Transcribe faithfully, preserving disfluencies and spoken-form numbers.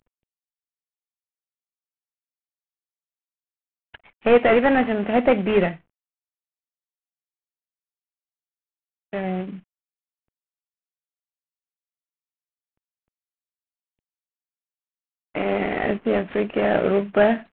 هي تقريبا عشان مساحتها كبيرة. تمام. آه، آسيا، أفريقيا، أوروبا،